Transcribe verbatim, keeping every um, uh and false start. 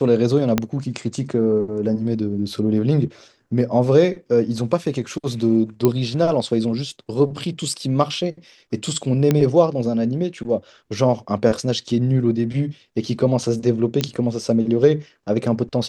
sur les réseaux, il y en a beaucoup qui critiquent euh, l'animé de, de Solo Leveling. Mais en vrai, euh, ils n'ont pas fait quelque chose de, d'original en soi. Ils ont juste repris tout ce qui marchait et tout ce qu'on aimait voir dans un animé, tu vois. Genre un personnage qui est nul au début et qui commence à se développer, qui commence à s'améliorer avec un potentiel